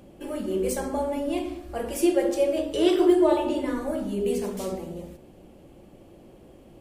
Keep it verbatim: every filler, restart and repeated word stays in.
वो ये भी संभव नहीं है, और किसी बच्चे में एक भी क्वालिटी ना हो ये भी संभव नहीं है।